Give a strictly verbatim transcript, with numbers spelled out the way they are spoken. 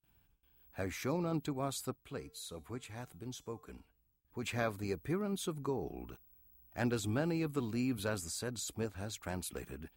has shown unto us the plates of which hath been spoken, which have the appearance of gold, and as many of the leaves as the said smith has translated,